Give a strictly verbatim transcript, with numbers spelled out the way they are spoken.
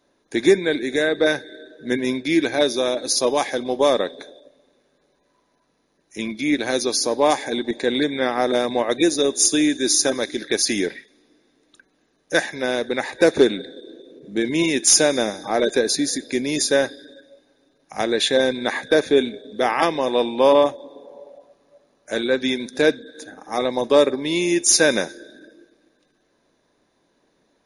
تجينا الإجابة من إنجيل هذا الصباح المبارك، إنجيل هذا الصباح اللي بيكلمنا على معجزة صيد السمك الكثير. احنا بنحتفل بمئة سنة على تأسيس الكنيسة علشان نحتفل بعمل الله الذي امتد على مدار مئة سنة.